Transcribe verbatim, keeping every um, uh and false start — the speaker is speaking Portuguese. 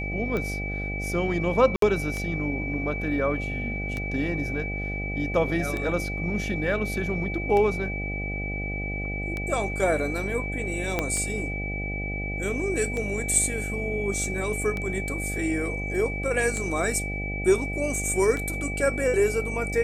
Pumas são inovadoras, assim, no, no material de, de tênis, né? E talvez Ela... elas, num chinelo, sejam muito boas, né? Então, cara, na minha opinião, assim, eu não ligo muito se o chinelo for bonito ou feio. Eu, eu prezo mais pelo conforto do que a beleza do material.